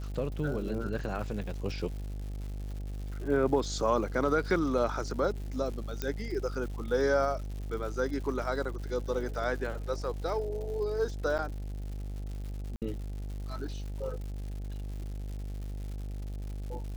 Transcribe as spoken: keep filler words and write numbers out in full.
اخترته ولا انت داخل عارف انك هتخشه؟ بص هقولك، انا داخل حاسبات لا بمزاجي، داخل الكليه بمزاجي، كل حاجه. انا كنت جايب درجه عادي هندسه وبتاع وقشطه يعني. معلش